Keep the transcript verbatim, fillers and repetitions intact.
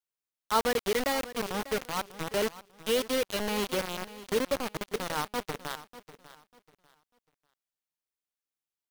அவர் இரண்டாயிரத்தி மூன்று மார்ச் முதல் A J M A M நிறுவன உறுப்பினராக உள்ளார்.